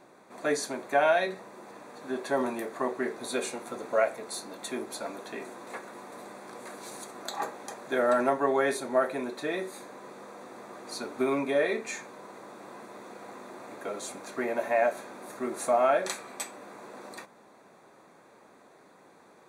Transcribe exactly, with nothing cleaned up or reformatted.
placement guide to determine the appropriate position for the brackets and the tubes on the teeth. There are a number of ways of marking the teeth. It's a Boone gauge. It goes from three and a half through five.